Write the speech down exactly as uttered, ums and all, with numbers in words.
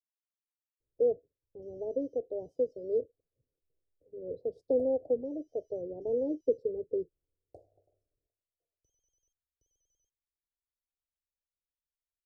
で、あの悪いことはせずに、あの人の困ることをやらないって決めていって、